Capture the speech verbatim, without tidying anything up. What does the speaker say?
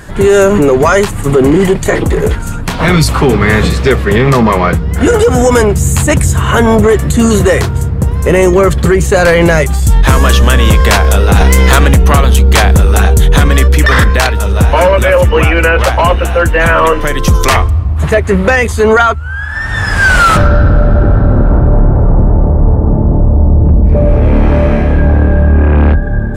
Yeah, and the wife of a new detective. Emma's cool, man. She's different. You don't know my wife. You give a woman six hundred Tuesdays. It ain't worth three Saturday nights. How much money you got? A lot. How many problems you got? A lot. How many people have doubted? A lot. All available units. Officer down. Pray that you flop. Detective Banks en route.